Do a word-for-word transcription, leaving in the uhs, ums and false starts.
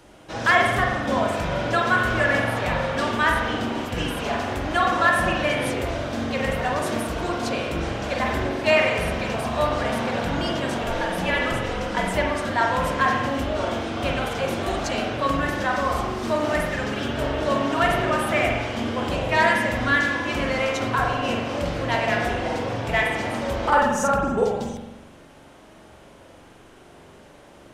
Alza tu voz. No más violencia, no más injusticia, no más silencio. Que nuestra voz se escuche, que las mujeres, que los hombres, que los niños, que los ancianos, alcemos la voz al mundo. Que nos escuchen con nuestra voz, con nuestro grito, con nuestro hacer, porque cada ser humano tiene derecho a vivir una gran vida. Gracias. Alza tu voz.